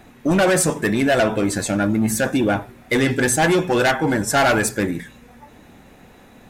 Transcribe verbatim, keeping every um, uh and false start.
Una vez obtenida la autorización administrativa, el empresario podrá comenzar a despedir.